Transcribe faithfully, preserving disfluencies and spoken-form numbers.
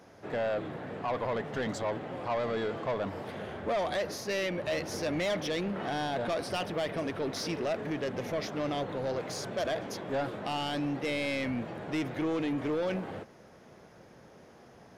Uh, alcoholic drinks, or however you call them? Well, it's um, it's emerging. Uh, yeah. It started by a company called Seedlip, who did the first non-alcoholic spirit. Yeah. And um, they've grown and grown.